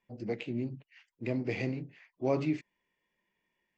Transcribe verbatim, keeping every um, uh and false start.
باك يمين جنب هاني، واضيف